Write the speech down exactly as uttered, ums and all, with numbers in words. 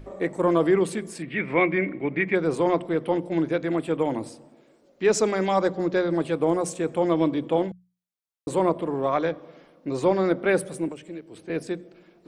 Е коронавирусит си gjithë vendin goditje dhe zonat ku jeton komuniteti i Maqedonas. Pjesa më e madhe e komunitetit Maqedonas që jeton në vendin tonë, në zonat rurale, në zonën e Prespës në Bashkinë e Pustecit,